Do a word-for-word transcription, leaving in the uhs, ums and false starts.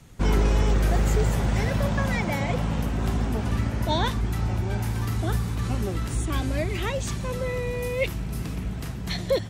What's his, ano pong pangalan? Po? Po? Summer. Hi, Summer!